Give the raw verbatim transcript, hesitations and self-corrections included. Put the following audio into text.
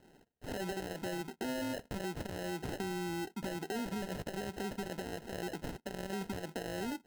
and then I bend in and turn to bend into my sternum, into my diaphragm, expand my bend,